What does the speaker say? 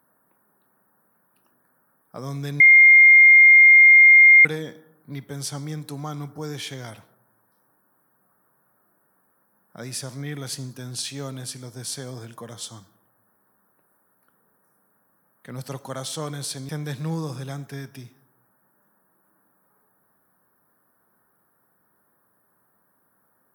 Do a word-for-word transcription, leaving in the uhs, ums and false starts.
a donde ni, ni pensamiento humano puede llegar, a discernir las intenciones y los deseos del corazón. Que nuestros corazones estén desnudos delante de ti.